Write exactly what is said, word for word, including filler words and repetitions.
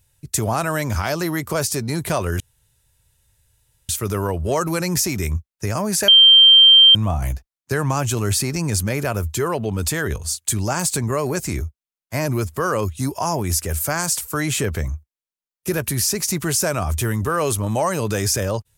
to honoring highly requested new colors for their award-winning seating, they always have in mind. Their modular seating is made out of durable materials to last and grow with you. And with Burrow, you always get fast, free shipping. Get up to sixty percent off during Burrow's Memorial Day sale